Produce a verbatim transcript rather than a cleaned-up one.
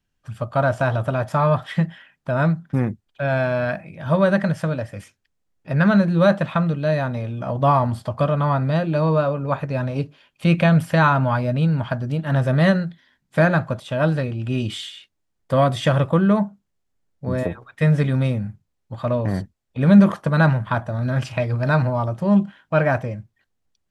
تفكرها سهلة طلعت صعبة. تمام. مم. آه هو ده كان السبب الأساسي. إنما أنا دلوقتي الحمد لله يعني الأوضاع مستقرة نوعا ما، اللي هو بقى الواحد يعني إيه، في كام ساعة معينين محددين. أنا زمان فعلا كنت شغال زي الجيش، تقعد الشهر كله و- بالظبط. وتنزل يومين وخلاص. مم. اليومين دول كنت بنامهم، حتى ما بنعملش حاجة، بنامهم على طول وارجع تاني.